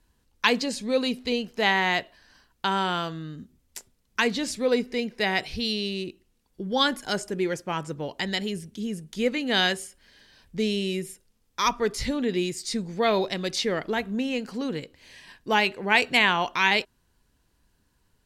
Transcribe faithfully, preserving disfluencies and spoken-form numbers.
I just really think that, um, I just really think that he wants us to be responsible, and that he's, he's giving us these opportunities to grow and mature, like me included. Like right now, I,